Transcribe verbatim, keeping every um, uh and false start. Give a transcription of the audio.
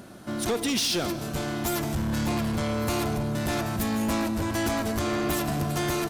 Scottish.